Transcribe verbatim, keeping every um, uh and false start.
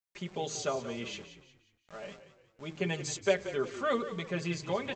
people's salvation, right? We can inspect their fruit because he's going to